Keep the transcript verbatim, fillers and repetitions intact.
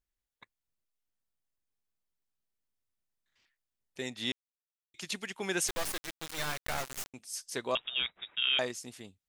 Entendi. Que tipo de comida você gosta de cozinhar em casa, assim, você gosta de mais, enfim?